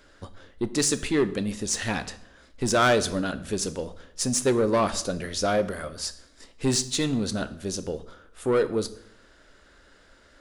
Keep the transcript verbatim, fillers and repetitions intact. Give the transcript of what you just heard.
It disappeared beneath his hat. His eyes were not visible, since they were lost under his eyebrows. His chin was not visible, for it was